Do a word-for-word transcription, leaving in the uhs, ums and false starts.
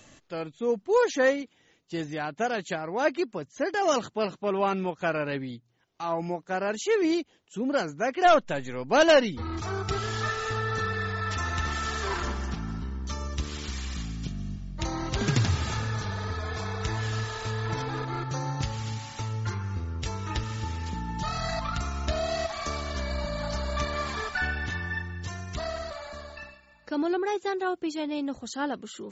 ترڅو پوه شئ چې زیاتره چارواکي په څه ډول خپل خپلوان مقرروي او مقرر شوي څومره زده کړه او تجربه لري. که مو لومړی ځان راوپېژنئ نو خوشحاله به شو.